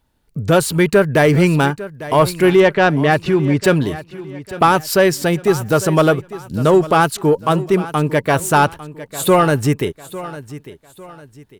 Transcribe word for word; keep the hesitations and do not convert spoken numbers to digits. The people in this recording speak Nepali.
दस मिटर डाइभिङमा अस्ट्रेलियाका म्याथ्यू मिचमले पाँच सय सैँतिस दशमलव नौ पाँचको अन्तिम अङ्कका साथ स्वर्ण जिते।